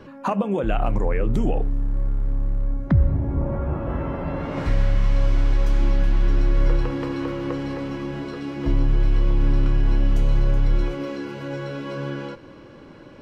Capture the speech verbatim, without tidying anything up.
habang wala ang royal duo.